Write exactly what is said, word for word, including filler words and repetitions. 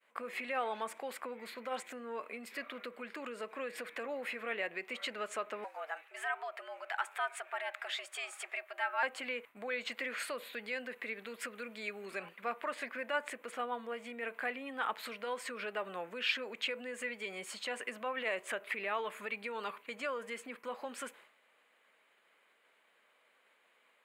Филиала Московского государственного института культуры закроется второго февраля две тысячи двадцатого года. Без работы могут остаться порядка шестидесяти преподавателей, более четырёхсот студентов переведутся в другие вузы. Вопрос ликвидации, по словам Владимира Калинина, обсуждался уже давно. Высшие учебные заведения сейчас избавляются от филиалов в регионах. И дело здесь не в плохом состоянии.